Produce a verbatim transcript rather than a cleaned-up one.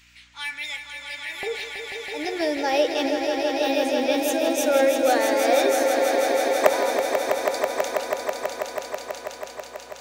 In the moonlight, and, and his invincible sword was...